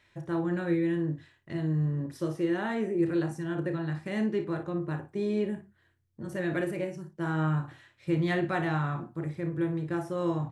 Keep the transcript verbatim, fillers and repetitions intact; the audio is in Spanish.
Está bueno vivir en, en sociedad y, y relacionarte con la gente y poder compartir. No sé, me parece que eso está genial para, por ejemplo, en mi caso